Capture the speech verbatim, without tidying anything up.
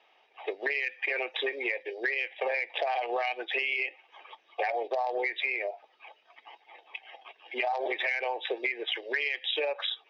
the red Pendleton. He had the red flag tied around his head. That was always him. He always had on some either some red chucks